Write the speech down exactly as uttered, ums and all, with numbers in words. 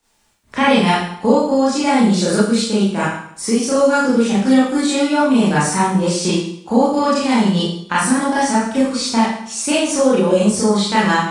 彼が高校時代に所属していた吹奏楽部ひゃくろくじゅうよんめいが参列し、高校時代に浅野が作曲した四川僧侶を演奏したが、